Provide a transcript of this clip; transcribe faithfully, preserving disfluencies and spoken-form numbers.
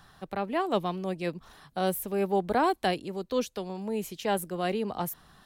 направляла во многим э, своего брата. И вот то, что мы сейчас говорим о